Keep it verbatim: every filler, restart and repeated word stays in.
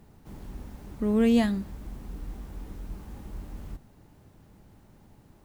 รู้หรือยัง